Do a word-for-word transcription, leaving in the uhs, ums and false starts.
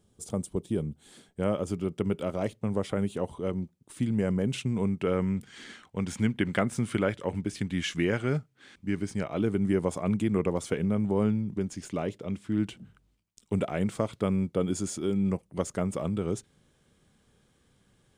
transportieren. Ja, also damit erreicht man wahrscheinlich auch ähm, viel mehr Menschen und, ähm, und es nimmt dem Ganzen vielleicht auch ein bisschen die Schwere. Wir wissen ja alle, wenn wir was angehen oder was verändern wollen, wenn es sich leicht anfühlt und einfach, dann, dann ist es äh, noch was ganz anderes.